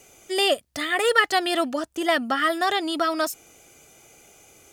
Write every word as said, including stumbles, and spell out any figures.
ले टाढैबाट मेरो बत्तीलाई बाल्न र निभाउन